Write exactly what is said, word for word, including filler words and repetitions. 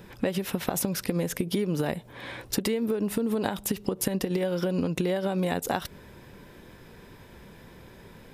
welche verfassungsgemäß gegeben sei. Zudem würden fünfundachtzig Prozent der Lehrerinnen und Lehrer mehr als acht